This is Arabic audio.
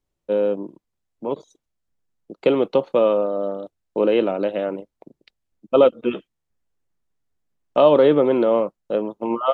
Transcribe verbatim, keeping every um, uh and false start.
أم، بص، كلمة تحفة قليلة عليها يعني. بلد اه قريبة مني اه.